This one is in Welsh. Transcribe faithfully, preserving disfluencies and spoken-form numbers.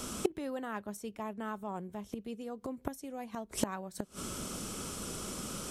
Yn byw yn agos i Gaernarfon, felly bydd hi o gwmpas i roi help llaw os